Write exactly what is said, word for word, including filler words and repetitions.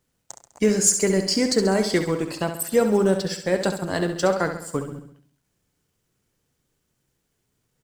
Ihre skelettierte Leiche wurde knapp vier Monate später von einem Jogger gefunden.